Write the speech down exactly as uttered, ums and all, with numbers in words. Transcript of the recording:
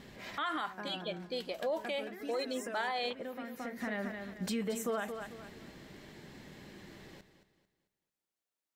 हाँ हाँ ठीक है ठीक है ओके कोई नहीं bye. It'll be fun to kind of do this little